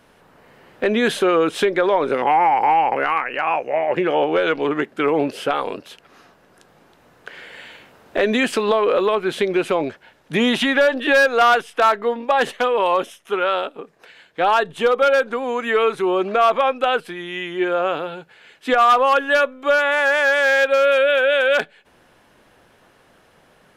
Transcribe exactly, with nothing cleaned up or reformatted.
and used to sing along, saying, oh, oh, yeah, yeah, oh, you know, whatever, make their own sounds. And they used to love, love to sing the song, Dici d'Angela sta con bacia vostra, caccia per durio su una fantasia, si voglia bene.